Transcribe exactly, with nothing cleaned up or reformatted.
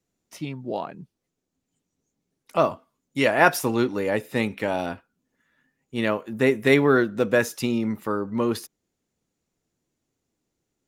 team won. Oh, yeah, absolutely. I think, uh, you know, they, they were the best team for most